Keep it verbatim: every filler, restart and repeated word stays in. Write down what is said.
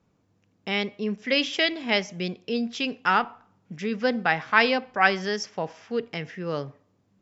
and inflation has been inching up driven by higher prices for food and fuel